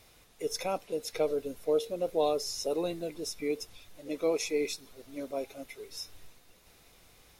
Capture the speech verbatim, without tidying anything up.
Its competence covered enforcement of laws, settling of disputes, and negotiations with nearby countries.